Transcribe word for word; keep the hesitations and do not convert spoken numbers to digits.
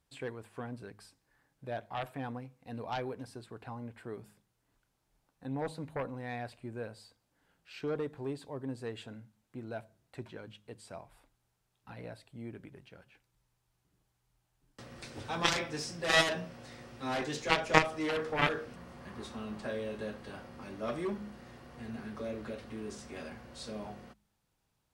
demonstrate with forensics that our family and the eyewitnesses were telling the truth. And most importantly, I ask you this: should a police organization be left to judge itself? I ask you to be the judge. Hi Mike, this is Dad. Uh, I just dropped you off at the airport. I just want to tell you that uh, I love you, and I'm glad we got to do this together. So.